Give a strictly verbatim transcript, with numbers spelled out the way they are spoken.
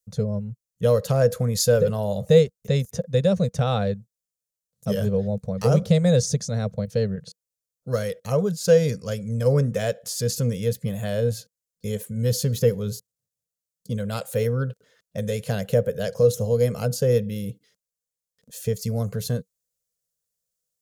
to them. Y'all were tied twenty-seven they, all. They they t- they definitely tied, I yeah. believe, at one point. But I, we came in as six and a half point favorites. Right. I would say, like, knowing that system that E S P N has, if Mississippi State was, you know, not favored and they kind of kept it that close the whole game, I'd say it'd be fifty-one percent